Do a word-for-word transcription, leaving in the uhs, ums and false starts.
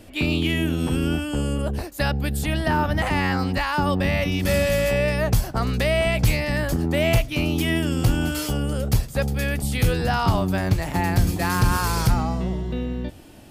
you, so put your loving hand out, baby. I'm begging, begging you, so put your loving hand out.